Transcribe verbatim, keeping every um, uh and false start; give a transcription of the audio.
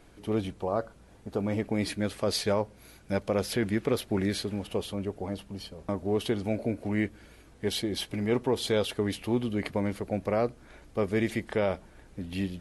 Leitura de placa e também reconhecimento facial, né, para servir para as polícias numa situação de ocorrência policial. Em agosto eles vão concluir esse, esse primeiro processo, que é o estudo do equipamento que foi comprado, para verificar de